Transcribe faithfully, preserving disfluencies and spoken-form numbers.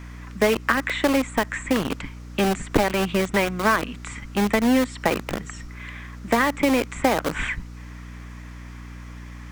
they actually succeed in spelling his name right in the newspapers. That in itself